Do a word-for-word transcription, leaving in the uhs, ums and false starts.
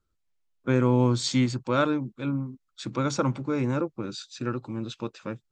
pero si se puede dar el, el- se puede gastar un poco de dinero, pues sí le recomiendo Spotify.